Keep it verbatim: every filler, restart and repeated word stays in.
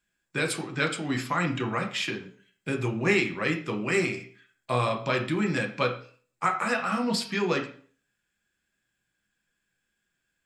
That's where, that's where we find direction, uh, the way, right? The way uh, by doing that. But I, I almost feel like